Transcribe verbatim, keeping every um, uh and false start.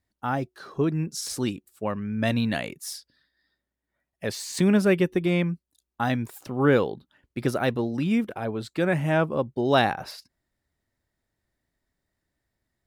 I couldn't sleep for many nights. As soon as I get the game, I'm thrilled because I believed I was going to have a blast.